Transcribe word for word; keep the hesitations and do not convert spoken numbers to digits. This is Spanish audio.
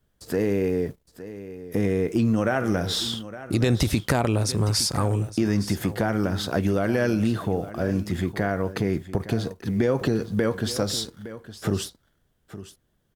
eh, eh, ignorarlas, identificarlas más aún, identificarlas, ayudarle al hijo a identificar, ok, porque veo que veo que estás frustrado.